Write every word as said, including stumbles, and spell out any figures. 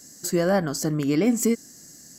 ciudadanos sanmiguelenses